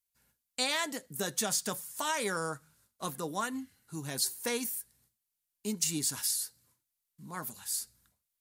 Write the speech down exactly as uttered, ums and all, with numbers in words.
and the justifier of the one who has faith in Jesus. Marvelous.